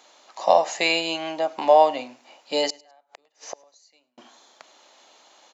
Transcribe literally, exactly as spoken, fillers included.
Coffee in the morning is a beautiful thing.